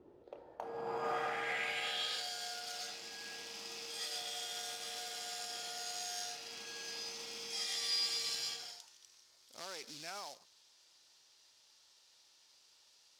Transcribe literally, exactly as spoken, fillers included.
All right, now